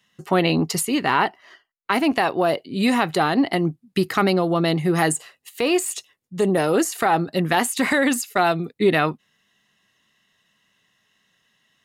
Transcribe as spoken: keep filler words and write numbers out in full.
disappointing to see that. I think that what you have done and becoming a woman who has faced the no's from investors, from, you know,